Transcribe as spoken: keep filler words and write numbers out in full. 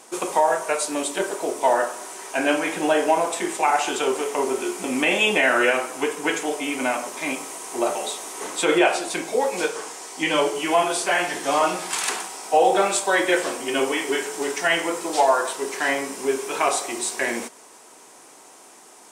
the part, that's the most difficult part, and then we can lay one or two flashes over, over the, the main area, which, which will even out the paint levels. So yes, it's important that, you know, you understand your gun. All guns spray different. You know, we, we've, we've trained with the Warwicks, we've trained with the Huskies, and